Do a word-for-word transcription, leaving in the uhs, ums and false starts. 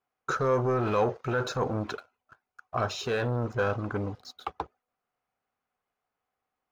Körbe, Laubblätter und Achänen werden genutzt.